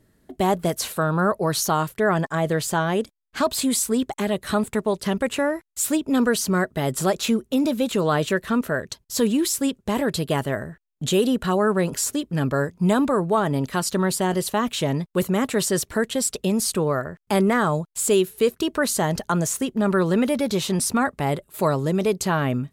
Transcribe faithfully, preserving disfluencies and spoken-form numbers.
A bed that's firmer or softer on either side helps you sleep at a comfortable temperature. Sleep Number Smart Beds let you individualize your comfort so you sleep better together. J D Power ranks Sleep Number number one in customer satisfaction with mattresses purchased in-store. And now, save fifty percent on the Sleep Number Limited Edition Smart Bed for a limited time.